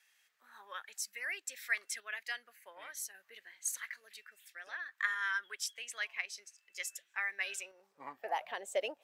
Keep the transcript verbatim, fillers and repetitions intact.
Oh, well, it's very different to what I've done before, so a bit of a psychological thriller, um, which these locations just are amazing uh-huh. for that kind of setting.